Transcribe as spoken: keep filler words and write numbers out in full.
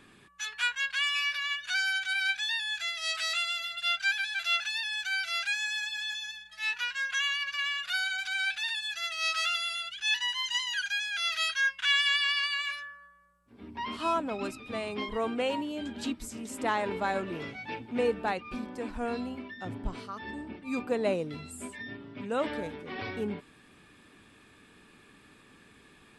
Hanna was playing Romanian gypsy-style violin, made by Peter Herney of Pahaku Ukuleles, located in